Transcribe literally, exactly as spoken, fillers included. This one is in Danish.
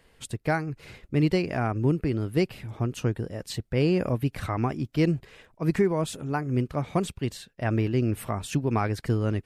første gang. Men i dag er mundbindet væk, håndtrykket er tilbage, og vi krammer igen. Og vi køber også langt mindre håndsprit, er meldingen fra supermarkedskæderne.